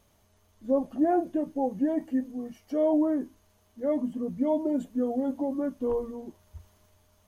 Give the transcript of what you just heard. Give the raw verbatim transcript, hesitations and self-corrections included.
"Zamknięte powieki błyszczały, jak zrobione z białego metalu."